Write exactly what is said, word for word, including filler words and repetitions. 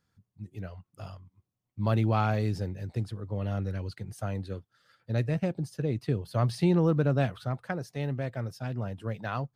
you know, um, money wise and, and things that were going on that I was getting signs of. And I, that happens today too. So I'm seeing a little bit of that. So I'm kind of standing back on the sidelines right now